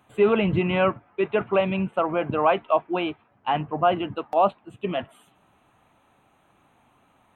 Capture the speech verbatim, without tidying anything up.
Civil engineer Peter Fleming surveyed the right-of-way and provided the cost estimates.